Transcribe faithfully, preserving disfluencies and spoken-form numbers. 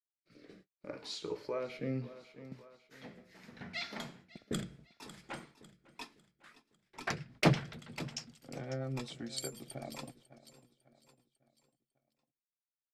That's still flashing. And let's reset the panel.